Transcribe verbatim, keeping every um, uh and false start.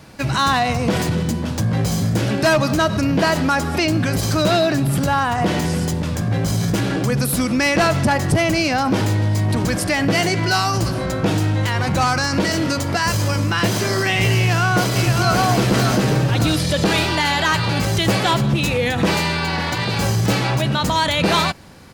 If I, there was nothing that my fingers couldn't slice. With a suit made of titanium to withstand any blows, and a garden in the back where my geranium grows. I used to dream that I could disappear with my body gone.